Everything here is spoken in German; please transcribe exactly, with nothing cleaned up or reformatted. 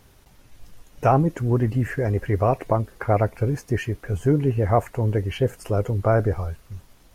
Damit wurde die für eine Privatbank charakteristische persönliche Haftung der Geschäftsleitung beibehalten.